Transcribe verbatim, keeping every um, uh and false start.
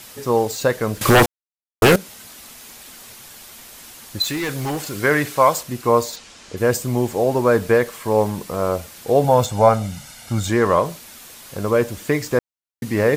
little second clock here. You see it moved very fast because it has to move all the way back from uh, almost one to zero. And the way to fix that behavior